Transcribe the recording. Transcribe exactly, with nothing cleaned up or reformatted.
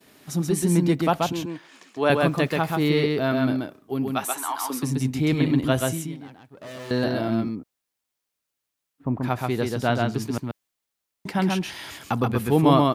so ein bisschen mit dir quatschen. Woher kommt der Kaffee ähm, und, und was sind auch so ein bisschen die Themen in Brasilien ähm, vom Kaffee, dass du da so ein bisschen was kannst. Aber bevor wir